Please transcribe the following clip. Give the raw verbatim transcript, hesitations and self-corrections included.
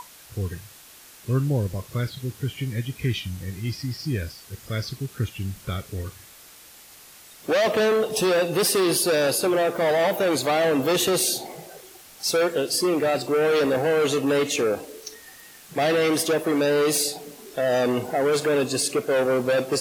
Recording. Learn more about Classical Christian Education and A C C S at classical christian dot org. Welcome to, uh, this is a seminar called All Things Vile and Vicious, Seeing God's Glory and the Horrors of Nature. My name's Jeffrey Mays. Um, I was going to just skip over, but this